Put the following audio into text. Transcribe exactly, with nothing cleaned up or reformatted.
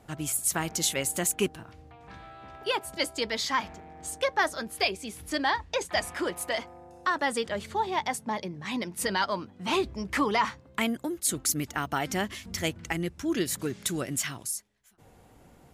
Abis zweite Schwester Skipper. Jetzt wisst ihr Bescheid. Skippers und Stacys Zimmer ist das Coolste. Aber seht euch vorher erstmal in meinem Zimmer um. Welten cooler. Ein Umzugsmitarbeiter trägt eine Pudelskulptur ins Haus.